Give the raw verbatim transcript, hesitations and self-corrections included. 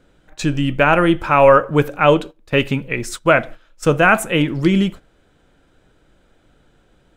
to the battery power without taking a sweat. So that's a really